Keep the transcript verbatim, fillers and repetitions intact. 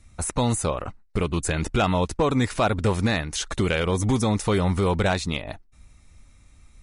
Sponsor. Producent plamoodpornych farb do wnętrz, które rozbudzą Twoją wyobraźnię.